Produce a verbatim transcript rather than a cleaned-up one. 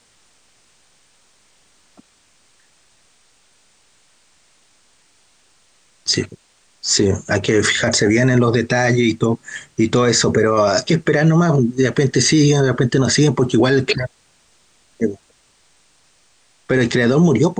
Sí, sí, hay que fijarse bien en los detalles y todo, y todo eso, pero hay que esperar nomás, de repente siguen, de repente no siguen, porque igual el creador, pero el creador murió,